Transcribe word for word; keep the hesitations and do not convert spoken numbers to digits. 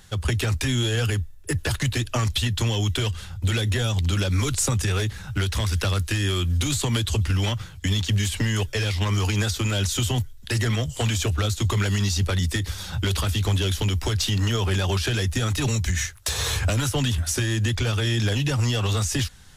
Après qu'un T E R ait percuté un piéton à hauteur de la gare de la Motte-Saint-Héré. Le train s'est arrêté deux cents mètres plus loin. Une équipe du SMUR et la gendarmerie nationale se sont également rendus sur place, tout comme la municipalité. Le trafic en direction de Poitiers, Niort et La Rochelle a été interrompu. Un incendie s'est déclaré la nuit dernière dans un séchoir